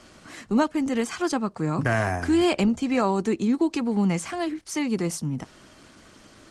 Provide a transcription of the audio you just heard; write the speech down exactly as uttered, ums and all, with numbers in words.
음악 팬들을 사로잡았고요. 네. 그해 엠티비 어워드 일곱 개 부문에 상을 휩쓸기도 했습니다.